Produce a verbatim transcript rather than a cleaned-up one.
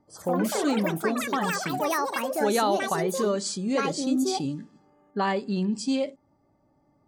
从睡梦中唤醒，我要怀着喜悦的心情来迎接